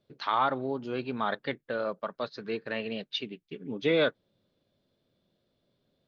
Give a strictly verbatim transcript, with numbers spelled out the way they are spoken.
थार वो जो है कि मार्केट पर्पज से देख रहे हैं कि नहीं अच्छी दिखती है मुझे।